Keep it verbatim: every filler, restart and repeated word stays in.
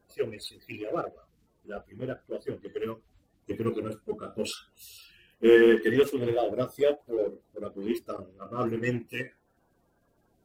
es Cecilia Barba, la primera actuación, que creo que, creo que no es poca cosa. Eh, querido subdelegado, gracias por, por acudir tan amablemente